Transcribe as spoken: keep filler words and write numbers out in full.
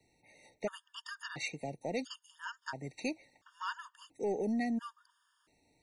স্বীকার করে তাদেরকে মানবিক ও অন্যান্য